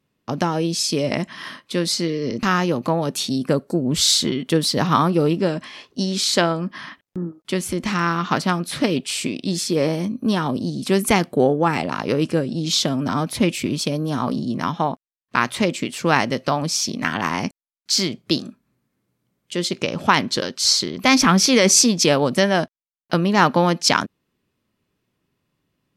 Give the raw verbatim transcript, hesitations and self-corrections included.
聊到一些，就是他有跟我提一个故事，就是好像有一个医生，嗯，就是他好像萃取一些尿液，就是在国外啦，有一个医生，然后萃取一些尿液，然后把萃取出来的东西拿来治病，就是给患者吃。但详细的细节我真的 Amelia 有跟我讲，